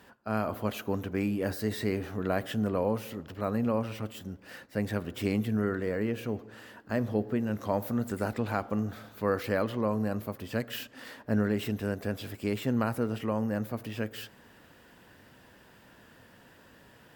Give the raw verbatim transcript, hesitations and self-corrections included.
uh, of what's going to be, as they say, relaxing the laws, the planning laws or such, and things have to change in rural areas. So I'm hoping and confident that that will happen for ourselves along the N fifty-six in relation to the intensification matter that's along the N fifty-six.